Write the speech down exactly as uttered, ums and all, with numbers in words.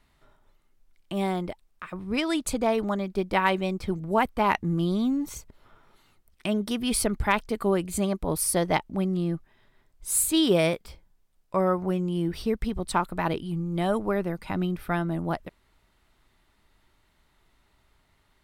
And I really today wanted to dive into what that means and give you some practical examples so that when you see it or when you hear people talk about it, you know where they're coming from and what they're